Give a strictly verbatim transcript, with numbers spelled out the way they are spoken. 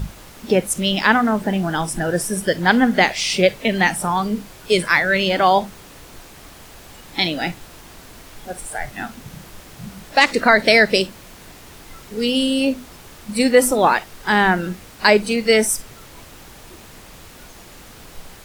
gets me. I don't know if anyone else notices that none of that shit in that song is irony at all. Anyway, that's a side note. Back to car therapy. We do this a lot. Um, I do this